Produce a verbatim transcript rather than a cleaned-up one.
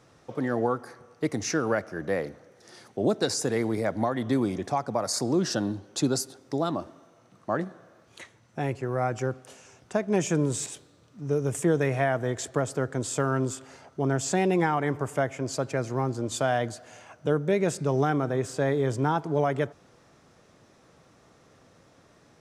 Open your work, it can sure wreck your day. Well, with us today, we have Marty Dewey to talk about a solution to this dilemma. Marty? Thank you, Roger. Technicians, the, the fear they have, they express their concerns when they're sanding out imperfections such as runs and sags. Their biggest dilemma, they say, is not, will I get